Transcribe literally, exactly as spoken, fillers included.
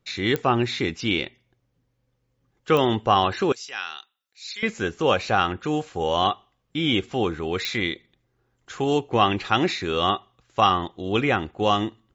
十方世界。众宝树下，狮子座上诸佛亦复如是，出广长舌，放无量光，